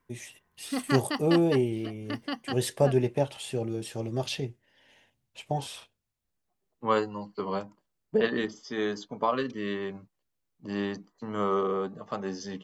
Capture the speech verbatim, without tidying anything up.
f sur eux et tu risques pas de les perdre sur le sur le marché, je pense. Ouais, non, c'est vrai. Beh et c'est ce qu'on parlait des des teams, heu, enfin des équipes